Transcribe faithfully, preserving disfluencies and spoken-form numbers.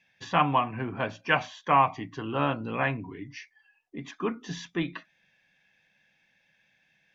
someone who has just started to learn the language, it's good to speak